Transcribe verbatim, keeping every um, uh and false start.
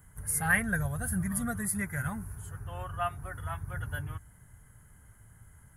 Sign लगा हुआ था संदीप जी, मैं तो इसलिए कह रहा हूँ। रामगढ़ रामगढ़ धन्यवाद।